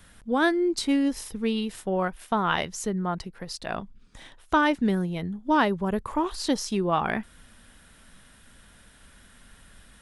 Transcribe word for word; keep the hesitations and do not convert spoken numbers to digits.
One, two, three, four, five, said Monte Cristo. Five million. Why, what a crossus you are!